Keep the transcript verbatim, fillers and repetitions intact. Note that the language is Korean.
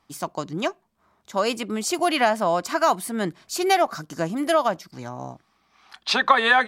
있었거든요. 저희 집은 시골이라서 차가 없으면 시내로 가기가 힘들어가지고요. 치과 예약